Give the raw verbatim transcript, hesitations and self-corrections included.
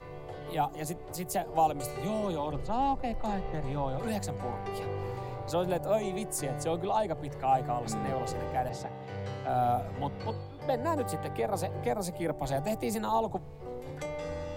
Ja, ja sit, sit se valmistaa, joo joo, odotetaan, okei, okay, kahdet peri, joo joo, yhdeksän purkkia. Se on silleen, että oi vitsi, että se on kyllä aika pitkä aika olla se neula siinä kädessä. Öö, mut, mut mennään nyt sitten, kerran se, kerran se kirpasee. Ja tehtiin siinä alku